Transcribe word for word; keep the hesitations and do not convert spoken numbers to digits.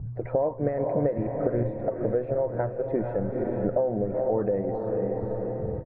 The twelve-man committee produced a provisional constitution in only four days.